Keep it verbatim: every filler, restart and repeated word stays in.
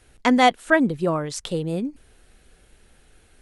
And that friend of yours came in?